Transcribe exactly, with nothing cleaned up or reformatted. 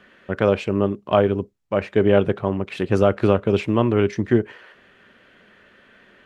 Arkadaşlarımdan ayrılıp başka bir yerde kalmak işte. Keza kız arkadaşımdan da öyle. Çünkü